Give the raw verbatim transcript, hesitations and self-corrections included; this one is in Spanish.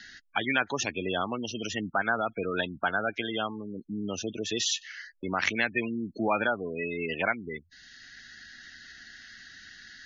hay una cosa que le llamamos nosotros empanada, pero la empanada que le llamamos nosotros es, imagínate un cuadrado eh, grande,